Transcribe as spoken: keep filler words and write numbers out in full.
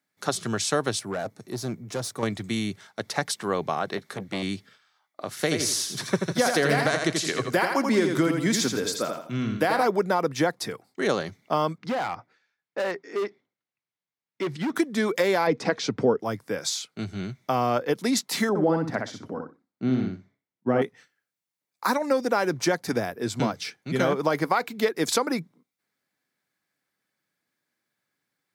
customer service rep isn't just going to be a text robot. It could be a face, face. yeah, staring that, back at you. That, that would be a good, good use of this, though. Mm. That I would not object to. Really? Um, yeah. Uh, it, if you could do A I tech support like this, mm-hmm. uh, at least tier one tech support, mm. right? I don't know that I'd object to that as much. Mm. Okay. You know, like if I could get, if somebody